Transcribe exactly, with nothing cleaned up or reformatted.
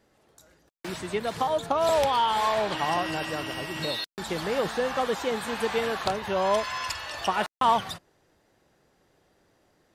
第一时间的抛投，哇哦，好，那这样子还是没有，并且没有身高的限制，这边的传球罚好。